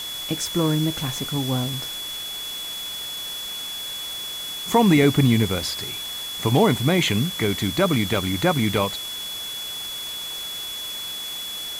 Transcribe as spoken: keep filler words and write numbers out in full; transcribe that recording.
exploring the classical world. From the Open University. For more information, go to w w w dot